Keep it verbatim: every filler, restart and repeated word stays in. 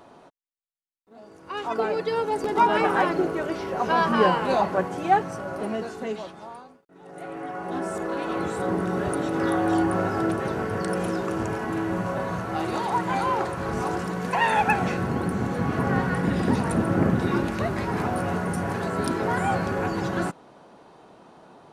Ach, guck mal da, was wir da haben. Der Ei tut ja richtig apportiert. Apportiert, dann ist es fest.